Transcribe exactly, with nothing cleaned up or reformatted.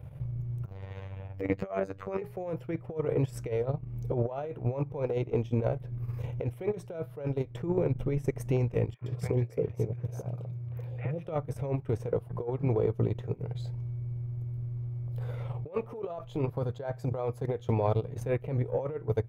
The guitar has a twenty-four and three quarter inch scale, a wide one point eight inch nut, and fingerstyle friendly two and three sixteenth inch swing space. Headstock is home to a set of Golden Waverly tuners. One cool option for the Jackson Browne signature model is that it can be ordered with a